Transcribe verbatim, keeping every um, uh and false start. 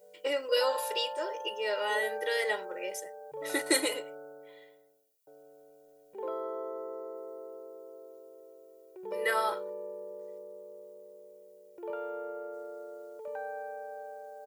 Es un huevo frito y que va dentro de la hamburguesa. No.